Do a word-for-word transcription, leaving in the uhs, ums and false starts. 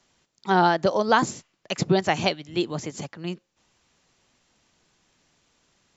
uh, the o- last experience I had with lit was in secondary